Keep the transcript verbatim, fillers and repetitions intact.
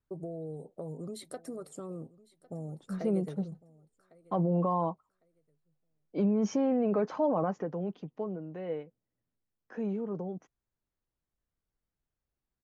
뭐, 어, 음식 같은 것도 좀, 어, 가리게 조심조심. 되고. 아, 뭔가 임신인 걸 처음 알았을 때 너무 기뻤는데 그 이후로 너무